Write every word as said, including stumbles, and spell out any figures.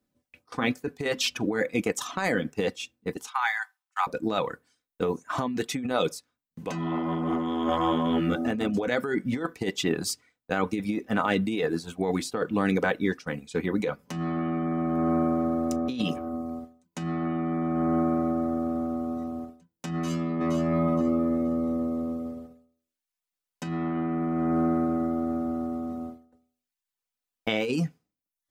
crank the pitch to where it gets higher in pitch. If it's higher, drop it lower. So hum the two notes, bum, and then whatever your pitch is, that'll give you an idea. This is where we start learning about ear training. So here we go. E. A.